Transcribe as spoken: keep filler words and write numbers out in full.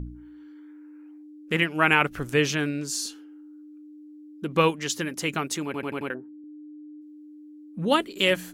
They didn't run out of provisions. The boat just didn't take on too much water. What if